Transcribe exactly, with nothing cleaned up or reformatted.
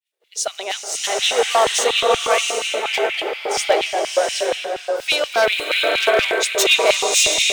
something else, and you would rather sing your great so that you know the words. Feel very free, two hymns.